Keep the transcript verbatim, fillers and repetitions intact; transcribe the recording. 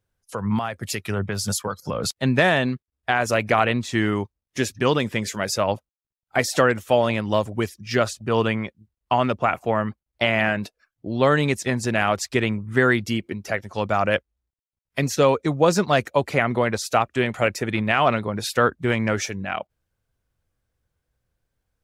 for my particular business workflows. And then as I got into just building things for myself, I started falling in love with just building on the platform and learning its ins and outs, getting very deep and technical about it. And so it wasn't like, okay, I'm going to stop doing productivity now and I'm going to start doing Notion now.